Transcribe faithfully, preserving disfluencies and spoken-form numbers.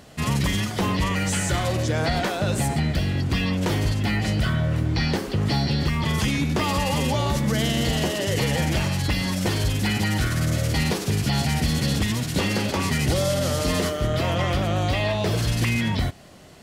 Soldiers, keep on warring.